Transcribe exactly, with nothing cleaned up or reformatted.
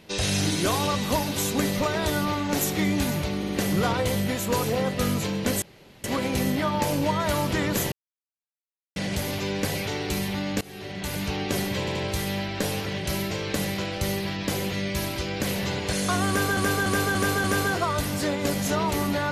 We all have hopes, we plan and scheme. Life is what happens between your wildest.